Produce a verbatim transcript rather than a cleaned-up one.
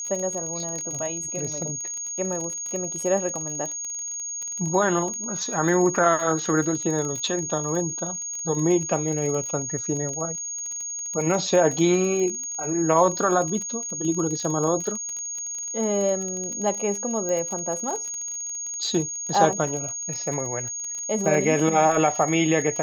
tengas alguna de tu país que me, que me, que me quisieras recomendar. Bueno, a mí me gusta sobre todo el cine del ochenta, noventa, dos mil, también hay bastante cine guay. Pues no sé, aquí, ¿Los Otros la has visto? La película que se llama Los Otros. Eh, ¿La que es como de fantasmas? Sí, esa ah. es española, esa es muy buena. Es que es la, la familia que está